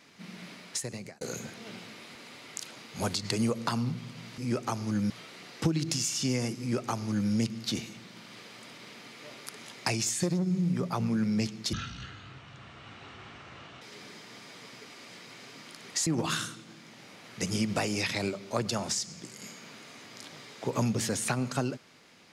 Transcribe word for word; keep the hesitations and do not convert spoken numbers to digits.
Sénégal moo di dañu am yu amul politicien yu amul métier ay sëriñ yu amul métier si wax dañuy bàyyi xel audience bi ku ëmb sa sànqal